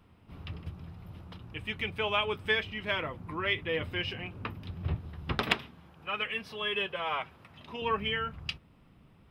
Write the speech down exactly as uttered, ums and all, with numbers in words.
If you can fill that with fish, you've had a great day of fishing. Another insulated uh, cooler here.